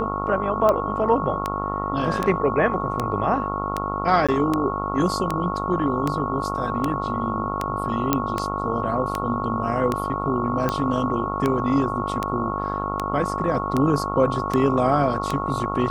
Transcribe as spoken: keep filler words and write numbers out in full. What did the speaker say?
pra mim é um valor, um valor bom. É. Você tem problema com o fundo do mar? Ah, eu, eu sou muito curioso, eu gostaria de ver, de explorar o fundo do mar. Eu fico imaginando teorias do tipo, quais criaturas pode ter lá, tipos de peixe